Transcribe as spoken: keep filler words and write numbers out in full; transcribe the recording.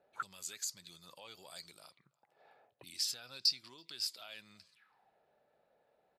Komma sechs Millionen Euro eingeladen. Die Sanity Group ist ein